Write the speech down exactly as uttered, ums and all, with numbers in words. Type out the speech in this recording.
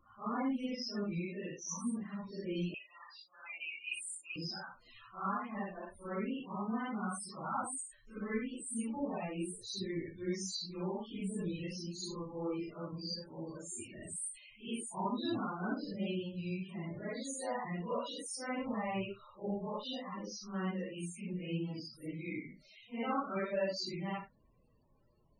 I hear from you that it doesn't have to be I have a free online masterclass, three simple ways to boost your kids' immunity to avoid a winter or a sickness. It's on demand, meaning you can register and watch it straight away or watch it at a time that is convenient for you. Head on over to Nat.